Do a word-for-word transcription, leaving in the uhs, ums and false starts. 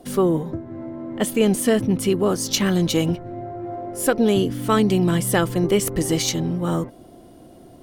For, as the uncertainty was challenging, suddenly finding myself in this position while